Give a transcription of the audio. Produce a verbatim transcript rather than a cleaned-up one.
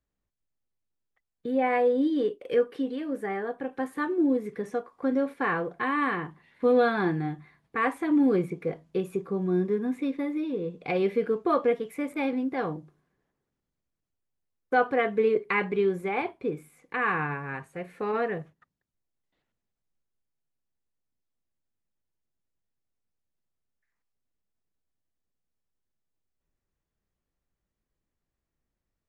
E aí eu queria usar ela para passar música, só que quando eu falo, ah, fulana, passa a música, esse comando eu não sei fazer. Aí eu fico, pô, pra que que você serve então? Só pra abrir, abrir os apps? Ah, sai fora.